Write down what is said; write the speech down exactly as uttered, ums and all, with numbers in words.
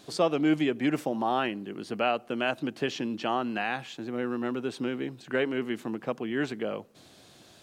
I saw the movie A Beautiful Mind. It was about the mathematician John Nash. Does anybody remember this movie? It's a great movie from a couple years ago.